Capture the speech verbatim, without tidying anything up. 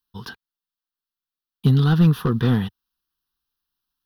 In loving forbearance,